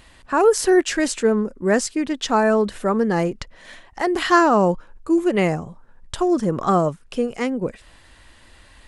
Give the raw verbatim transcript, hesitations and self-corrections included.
How Sir Tristram rescued a child from a knight, and how Gouvernail told him of King Anguish.